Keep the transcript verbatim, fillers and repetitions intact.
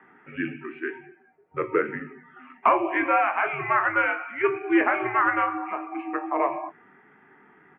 هذه الشيء نبهني. او اذا هالمعنى يقضي هالمعنى لا مش بحرام.